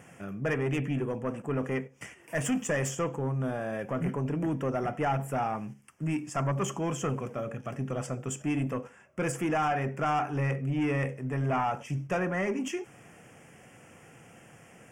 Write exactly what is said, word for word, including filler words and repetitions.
eh, breve riepilogo un po' di quello che è successo, con eh, qualche contributo dalla piazza di sabato scorso, il corteo che è partito da Santo Spirito per sfilare tra le vie della Città dei Medici.